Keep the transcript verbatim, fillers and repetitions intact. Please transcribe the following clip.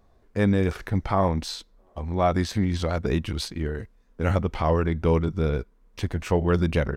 and it compounds. Um, a lot of these communities don't have the agency, or they don't have the power to go to the to control where the gender